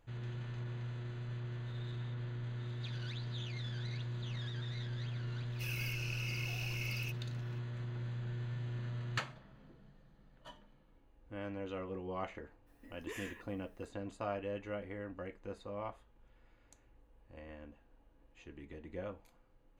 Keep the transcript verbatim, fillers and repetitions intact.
And there's our little washer. I just need to clean up this inside edge right here and break this off, and should be good to go.